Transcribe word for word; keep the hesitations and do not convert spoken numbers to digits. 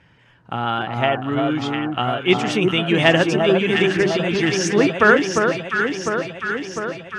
Uh, had Rouge. Uh, interesting thing, you had Hudson Bay University as your sleeper.